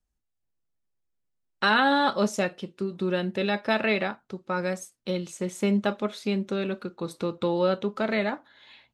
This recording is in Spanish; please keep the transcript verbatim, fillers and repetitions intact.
Ah, o sea que tú durante la carrera tú pagas el sesenta por ciento de lo que costó toda tu carrera